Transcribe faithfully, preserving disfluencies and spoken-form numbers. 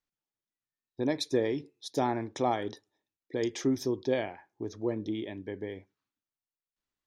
The next day, Stan and Clyde play Truth or Dare with Wendy and Bebe.